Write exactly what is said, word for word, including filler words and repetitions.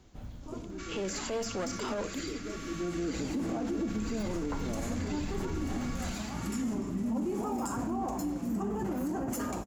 His face was cold. 어디서 와서